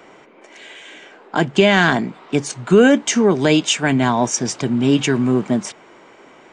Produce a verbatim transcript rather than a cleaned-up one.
Again, it's good to relate your analysis to major movements